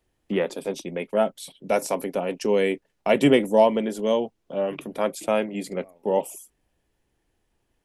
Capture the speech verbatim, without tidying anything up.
yeah, to essentially make wraps. That's something that I enjoy. I do make ramen as well, um, from time to time using like broth.